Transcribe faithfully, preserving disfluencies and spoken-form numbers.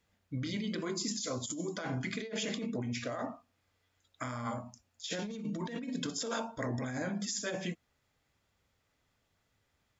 bílý dvojici střelců, tak vykryje všechny políčka a černý bude mít docela problém ty své figury